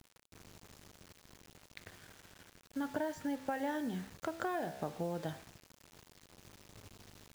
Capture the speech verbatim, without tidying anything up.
На Красной Поляне какая погода?